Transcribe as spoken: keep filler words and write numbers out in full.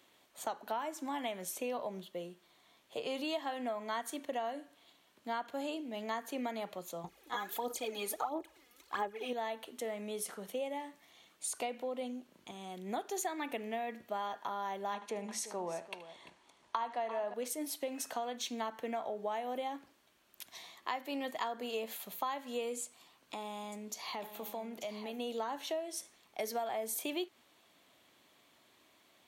Sup guys, my name is Tia Ormsby. He uri e hau no Ngāti Porou, Ngāpuhi me Ngāti Maniapoto. I'm fourteen years old. I really like doing musical theatre, skateboarding, and not to sound like a nerd, but I like doing schoolwork. I go to Western Springs College, Ngāpuna o Waiorea. I've been with L B F for five years and have performed in many live shows as well as T V.